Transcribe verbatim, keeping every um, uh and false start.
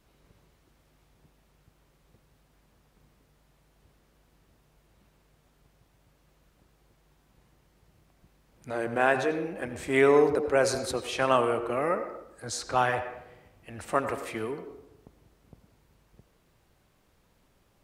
Now imagine and feel the presence of Shanavakar in the sky in front of you.